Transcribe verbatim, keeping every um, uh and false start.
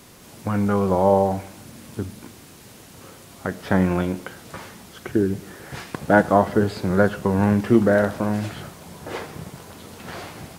windows all like chain link security. Back office and electrical room, two bathrooms.